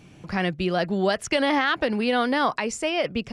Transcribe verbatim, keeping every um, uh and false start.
kind of be like, what's going to happen? We don't know. I say it because